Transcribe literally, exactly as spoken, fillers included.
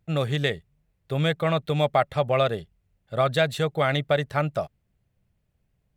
ନୋହିଲେ, ତୁମେ କ'ଣ ତୁମ ପାଠ ବଳରେ, ରଜାଝିଅକୁ ଆଣି ପାରିଥାନ୍ତ ।